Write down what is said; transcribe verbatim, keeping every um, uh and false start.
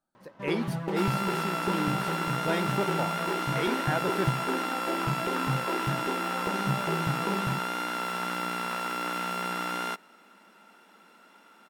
To eight A C C teams playing football. Eight out of fifty.